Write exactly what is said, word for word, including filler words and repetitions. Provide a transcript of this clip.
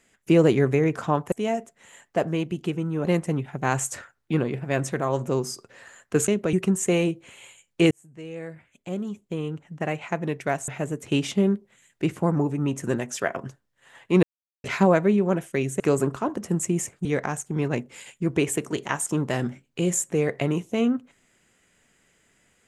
feel that you're very confident yet, that may be giving you a hint, and you have asked, you know, you have answered all of those the same, but you can say, is there anything that I haven't addressed hesitation before moving me to the next round? You know, however you want to phrase it, skills and competencies, you're asking me, like, you're basically asking them, is there anything